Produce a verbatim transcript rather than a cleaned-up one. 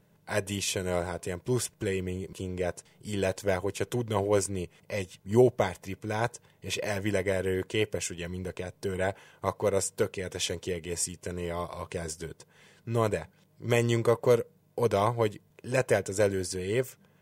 additional, hát ilyen plusz playmakinget, illetve hogyha tudna hozni egy jó pár triplát, és elvileg erre ő képes ugye mind a kettőre, akkor az tökéletesen kiegészítené a, a kezdőt. Na de, menjünk akkor oda, hogy letelt az előző év,